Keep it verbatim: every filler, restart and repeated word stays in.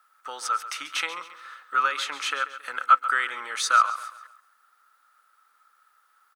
of teaching, relationship, and upgrading yourself.